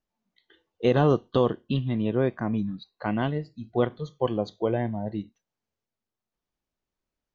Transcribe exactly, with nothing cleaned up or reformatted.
Era doctor ingeniero de caminos, canales y puertos por la Escuela de Madrid.